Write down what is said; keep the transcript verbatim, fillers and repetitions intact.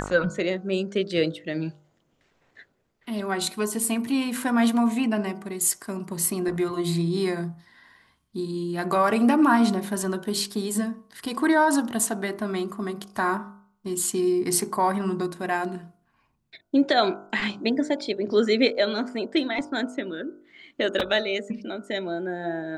senão seria meio entediante pra mim. É, eu acho que você sempre foi mais movida, né, por esse campo, assim, da biologia. E agora ainda mais, né, fazendo a pesquisa. Fiquei curiosa para saber também como é que tá esse, esse corre no doutorado. Então, ai, bem cansativo. Inclusive, eu não nem tenho mais final de semana. Eu trabalhei esse final de semana